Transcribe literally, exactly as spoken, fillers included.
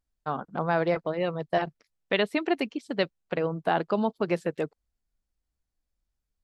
No, no me habría podido meter. Pero siempre te quise te preguntar, ¿cómo fue que se te